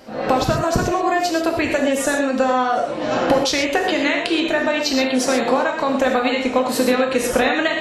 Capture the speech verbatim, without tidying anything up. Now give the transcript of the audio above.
Pa šta, šta ti mogu reći na to pitanje, sem da početak je neki i treba ići nekim svojim korakom, treba vidjeti koliko su djevojke spremne.